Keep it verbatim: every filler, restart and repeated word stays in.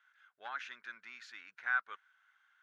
Washington, D C, capital.